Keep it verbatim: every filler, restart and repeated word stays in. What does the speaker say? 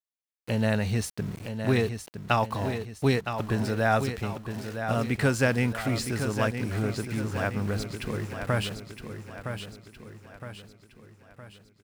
an antihistamine with alcohol, with a benzodiazepine, uh, because that increases the likelihood of you having respiratory depression.